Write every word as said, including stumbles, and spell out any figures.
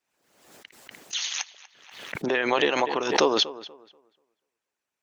De memoria no me acuerdo de todos.